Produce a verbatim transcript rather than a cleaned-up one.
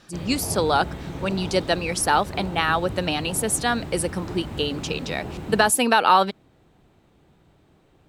used to look when you did them yourself, and now with the Manny system is a complete game changer. The best thing about all of it